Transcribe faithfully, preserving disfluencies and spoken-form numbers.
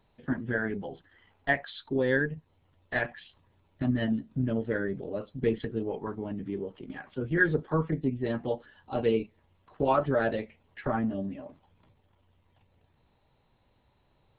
different variables, x squared, x, and then no variable. That's basically what we're going to be looking at. So here's a perfect example of a quadratic trinomial.